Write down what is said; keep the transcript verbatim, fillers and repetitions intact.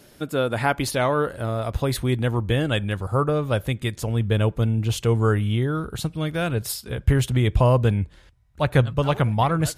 It's uh, the Happiest Hour, uh, a place we had never been, I'd never heard of. I think it's only been open just over a year or something like that. It's, it appears to be a pub and like a, but like a modernist